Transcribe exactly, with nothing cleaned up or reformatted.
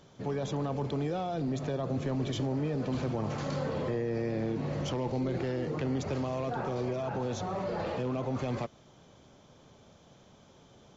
Podía ser una oportunidad, el míster ha confiado muchísimo en mí, entonces bueno, eh, solo con ver que, que el míster me ha dado la titularidad, pues es eh, una confianza.